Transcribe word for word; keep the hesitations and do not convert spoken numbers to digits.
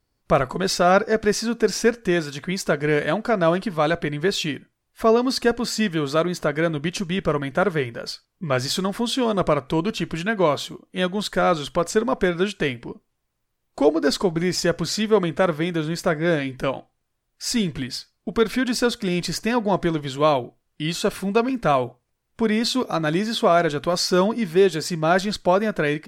Para começar, é preciso ter certeza de que o Instagram é um canal em que vale a pena investir. Falamos que é possível usar o Instagram no B dois B para aumentar vendas, mas isso não funciona para todo tipo de negócio. Em alguns casos, pode ser uma perda de tempo. Como descobrir se é possível aumentar vendas no Instagram, então? Simples. O perfil de seus clientes tem algum apelo visual? Isso é fundamental. Por isso, analise sua área de atuação e veja se imagens podem atrair